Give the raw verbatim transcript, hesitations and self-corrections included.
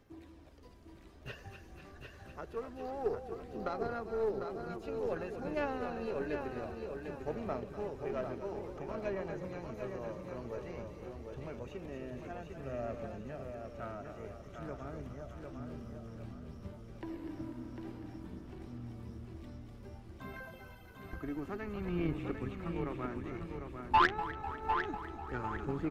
아 쫄보 좀 나가라고. 이 친구 원래 성향이 원래 그래요. 겁이 많고 그래가지고 도망가려는 성향이 있어서 그런 거지. 정말 멋있는 타란툴라거든요. 자 이제 붙이려고 하는데요. 그리고 사장님이 진짜 번식한 거라고 하는데 야 동생